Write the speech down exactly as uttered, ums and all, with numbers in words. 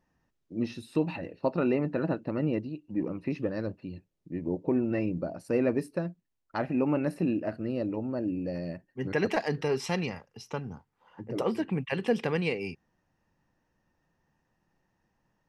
مش الصبح، الفترة اللي هي من تلاتة ل تمانية دي بيبقى مفيش بني آدم فيها، بيبقوا كله نايم بقى. سايلا فيستا، عارف اللي هم الناس الأغنياء اللي هم ال- من ثلاثة، انت ثانية استنى، انت انت قصدك من ثلاثة ل ثمانية ايه؟